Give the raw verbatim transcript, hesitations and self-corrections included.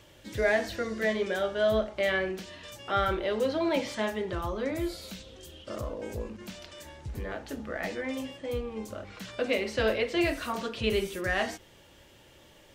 dress from Brandy Melville, and um, it was only seven dollars. So, not to brag or anything, but okay. So it's like a complicated dress.